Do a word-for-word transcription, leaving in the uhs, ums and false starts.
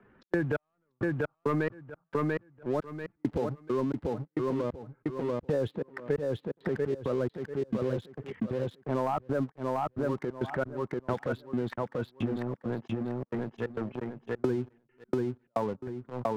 and a lot of them, and a lot of them could just kind of work and help us, help us, you know, you know, really, really, solidly,